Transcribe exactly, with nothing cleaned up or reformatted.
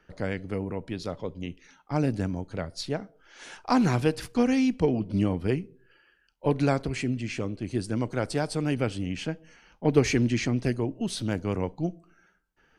taka jak w Europie Zachodniej, ale demokracja, a nawet w Korei Południowej od lat osiemdziesiątych jest demokracja, a co najważniejsze, od osiemdziesiątego ósmego roku